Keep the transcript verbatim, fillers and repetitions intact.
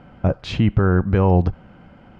a cheaper build